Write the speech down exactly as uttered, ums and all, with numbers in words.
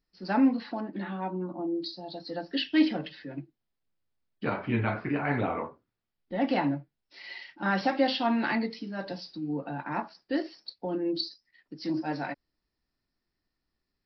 zusammengefunden haben und äh, dass wir das Gespräch heute führen. Ja, vielen Dank für die Einladung. Sehr gerne. Äh, ich habe ja schon angeteasert, dass du äh, Arzt bist und beziehungsweise